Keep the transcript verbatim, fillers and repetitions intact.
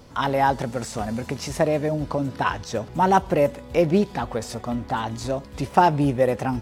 alle altre persone, perché ci sarebbe un contagio, ma la PrEP evita questo contagio, ti fa vivere tranquillo.